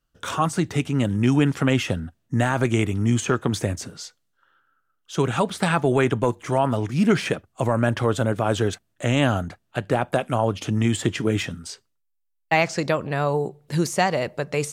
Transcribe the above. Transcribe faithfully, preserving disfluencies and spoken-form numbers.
constantly taking in new information, navigating new circumstances. So it helps to have a way to both draw on the leadership of our mentors and advisors and adapt that knowledge to new situations. I actually don't know who said it, but they